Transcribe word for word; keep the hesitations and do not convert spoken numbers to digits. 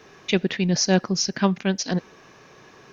between a circle's circumference and